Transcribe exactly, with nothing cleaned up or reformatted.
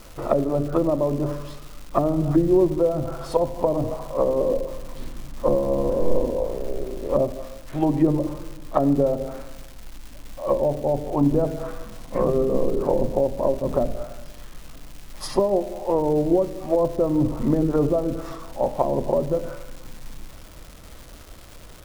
I will explain about this. And we use the software uh, uh, plugin and uh, of, of Undef uh, of, of AutoCAD. So, uh, what was the main result of our project?